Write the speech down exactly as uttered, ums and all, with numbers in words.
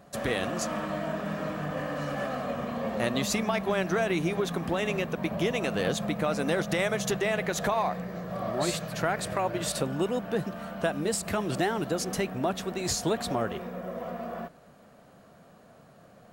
Spins. And you see Michael Andretti, he was complaining at the beginning of this because, and there's damage to Danica's car. Moist track's probably just a little bit, that mist comes down. It doesn't take much with these slicks, Marty.